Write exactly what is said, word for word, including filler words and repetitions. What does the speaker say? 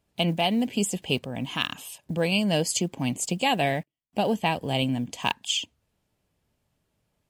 and bend the piece of paper in half, bringing those two points together, but without letting them touch.